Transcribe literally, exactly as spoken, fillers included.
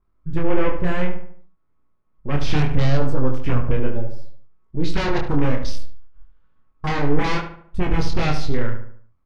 Doing okay? Let's shake hands and let's jump into this. We start with the mix. A lot to discuss here.